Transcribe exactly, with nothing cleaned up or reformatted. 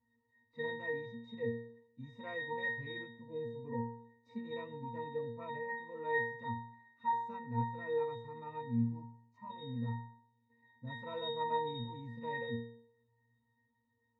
지난달 이십칠일 이스라엘군의 베이루트 공습으로 친이랑 무장정파 헤즈볼라의 수장 하산 나스랄라가 사망한 이후 처음입니다. 나스랄라 사망 이후 이스라엘은